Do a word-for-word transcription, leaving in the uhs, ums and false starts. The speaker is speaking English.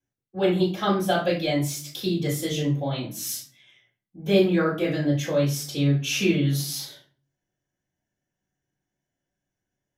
when he comes up against key decision points, then you're given the choice to choose